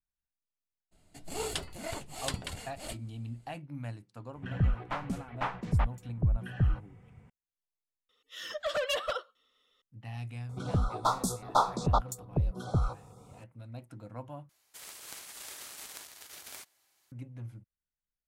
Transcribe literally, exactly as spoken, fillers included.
يعني من اجمل التجارب اللي انا جربتها ان انا عملت سنوركلينج وانا في البحر. ده جامد جامد يعني حاجه غير طبيعيه بصراحه، يعني اتمناك تجربها جدا في